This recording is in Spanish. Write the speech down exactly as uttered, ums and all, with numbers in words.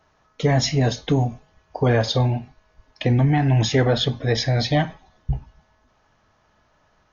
¿Qué hacías tú, corazón, que no me anunciabas su presencia?